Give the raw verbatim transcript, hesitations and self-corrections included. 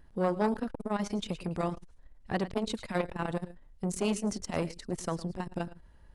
Boil one cup of rice in chicken broth, add a pinch of curry powder and season to taste with salt and pepper.